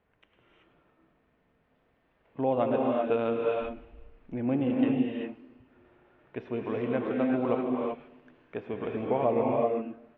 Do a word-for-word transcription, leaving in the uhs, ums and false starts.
loodan, et nii mõnigi, kes võib-olla hiljem seda kuulab, kes võib-olla siin kohal on,